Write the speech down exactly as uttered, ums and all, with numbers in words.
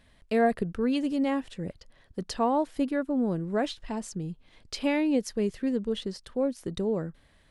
Ere I could breathe again after it, the tall figure of a woman rushed past me, tearing its way through the bushes towards the door.